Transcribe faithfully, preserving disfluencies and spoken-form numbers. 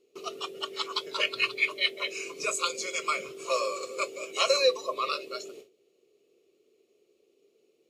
じゃあさんじゅうねんまえだ。あれで僕は学びました。